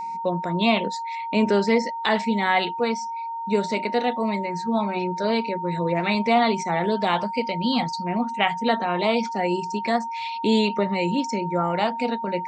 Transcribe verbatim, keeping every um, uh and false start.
compañeros. Entonces, al final, pues yo sé que te recomendé en su momento de que pues obviamente analizaras los datos que tenías. Tú me mostraste la tabla de estadísticas y pues me dijiste, yo ahora que recolecté